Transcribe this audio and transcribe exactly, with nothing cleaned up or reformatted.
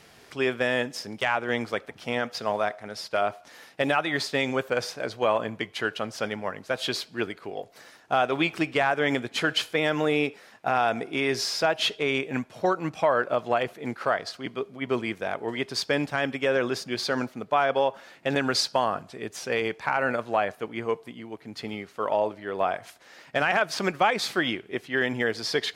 events and gatherings like the camps and all that kind of stuff. And now that you're staying with us as well in Big Church on Sunday mornings, that's just really cool. Uh, the weekly gathering of the church family um, is such a, an important part of life in Christ. We be, we believe that, where we get to spend time together, listen to a sermon from the Bible, and then respond. It's a pattern of life that we hope that you will continue for all of your life. And I have some advice for you if you're in here as a sixth